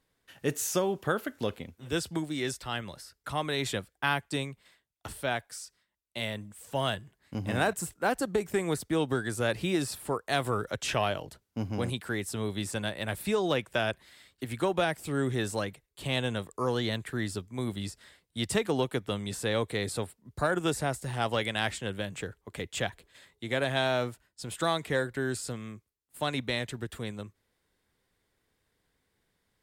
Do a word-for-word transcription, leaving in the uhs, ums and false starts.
It's so perfect looking. This movie is timeless. Combination of acting, effects, and fun. Mm-hmm. And that's that's a big thing with Spielberg, is that he is forever a child mm-hmm. when he creates the movies. And I, and I feel like that if you go back through his like canon of early entries of movies, you take a look at them, you say, okay, so part of this has to have like an action adventure. Okay, check. You got to have some strong characters, some funny banter between them.